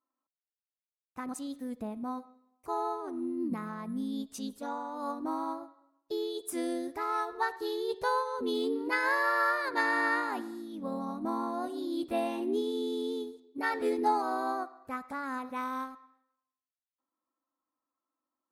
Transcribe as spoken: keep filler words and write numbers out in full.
楽しくてもこんな日常もいつかはきっとみんな甘い思い出になるのだから